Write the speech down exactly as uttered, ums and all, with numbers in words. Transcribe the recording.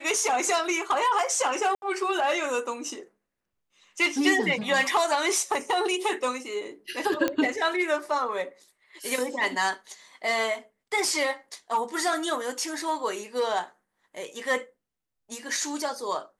个想象力，好像还想象不出来有的东西，这真的是远超咱们想象力的东西，想象力的范围有一点难。呃，但是呃，我不知道你有没有听说过一个呃一个一个书叫做